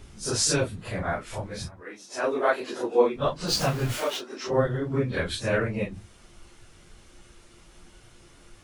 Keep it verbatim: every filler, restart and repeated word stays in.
The servant came out from Miss Amory to tell the ragged little boy not to stand in front of the drawing-room window staring in.